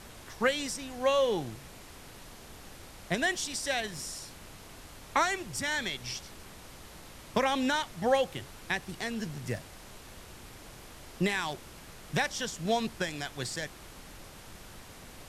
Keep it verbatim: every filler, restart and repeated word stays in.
Crazy road. And then she says, I'm damaged, but I'm not broken at the end of the day. Now, that's just one thing that was said.